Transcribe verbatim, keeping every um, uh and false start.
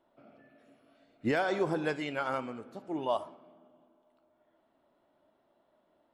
يا أيها الذين آمنوا اتقوا الله